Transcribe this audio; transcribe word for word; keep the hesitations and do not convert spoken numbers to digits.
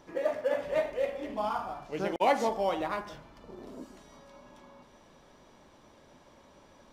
Вы же гвоздь какой,